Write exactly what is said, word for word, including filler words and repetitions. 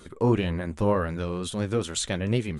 Odin and Thor and those, only those are Scandinavian